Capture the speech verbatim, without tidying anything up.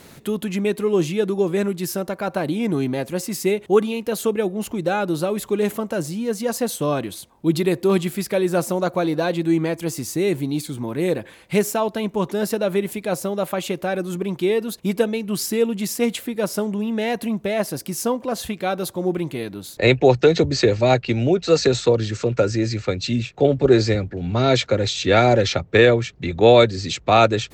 O Instituto de Metrologia do Governo de Santa Catarina, o Inmetro S C, orienta sobre alguns cuidados ao escolher fantasias e acessórios. O diretor de fiscalização da qualidade do Inmetro S C, Vinícius Moreira, ressalta a importância da verificação da faixa etária dos brinquedos e também do selo de certificação do Inmetro em peças que são classificadas como brinquedos. É importante observar que muitos acessórios de fantasias infantis, como por exemplo máscaras, tiaras, chapéus, bigodes, espadas,